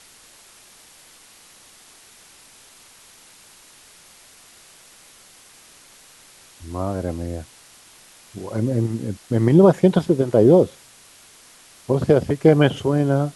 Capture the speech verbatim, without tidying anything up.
Madre mía. En, en- en mil novecientos setenta y dos. O sea, sí que me suena.